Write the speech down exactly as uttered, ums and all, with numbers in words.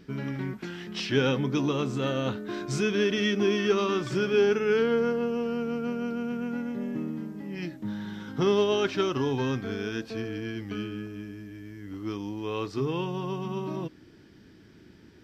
чем глаза звериные зверей, очарован этими глазами.